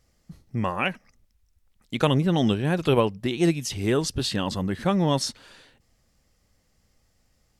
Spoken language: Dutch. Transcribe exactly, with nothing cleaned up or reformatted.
Maar je kan er niet aan onderuit dat er wel degelijk iets heel speciaals aan de gang was.